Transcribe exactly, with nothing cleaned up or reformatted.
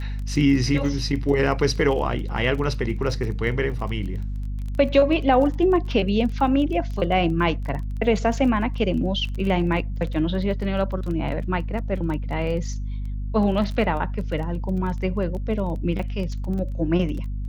sí, sí, sí pueda, pues, pero hay, hay algunas películas que se pueden ver en familia. Pues yo vi, la última que vi en familia fue la de Minecraft, pero esta semana queremos, y la de Minecraft, pues yo no sé si has tenido la oportunidad de ver Minecraft, pero Minecraft es, pues uno esperaba que fuera algo más de juego, pero mira que es como comedia.